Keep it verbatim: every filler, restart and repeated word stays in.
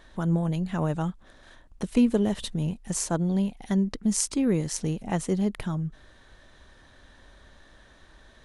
One morning, however, the fever left me as suddenly and mysteriously as it had come.